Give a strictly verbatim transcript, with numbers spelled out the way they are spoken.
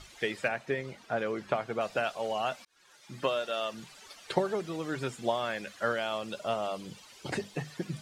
face acting. I know we've talked about that a lot, but um, Torgo delivers this line around um,